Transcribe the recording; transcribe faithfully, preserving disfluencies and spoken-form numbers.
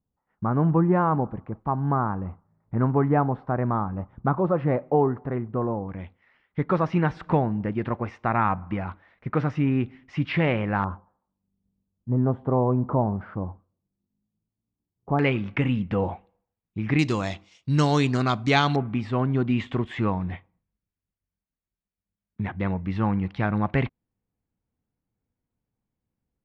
Ma non vogliamo perché fa male e non vogliamo stare male. Ma cosa c'è oltre il dolore? Che cosa si nasconde dietro questa rabbia? Che cosa si, si cela nel nostro inconscio? Qual è il grido? Il grido è: noi non abbiamo bisogno di istruzione. Ne abbiamo bisogno, è chiaro, ma perché?